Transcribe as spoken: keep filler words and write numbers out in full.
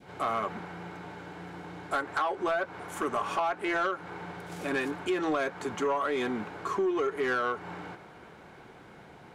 um, an outlet for the hot air and an inlet to draw in cooler air